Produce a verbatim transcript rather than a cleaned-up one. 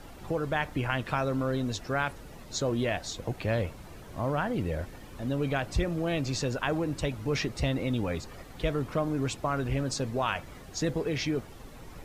quarterback behind Kyler Murray in this draft. So, yes. Okay. All righty there. And then we got Tim Wins. He says, I wouldn't take Bush at ten anyways. Kevin Crumley responded to him and said, why? Simple issue of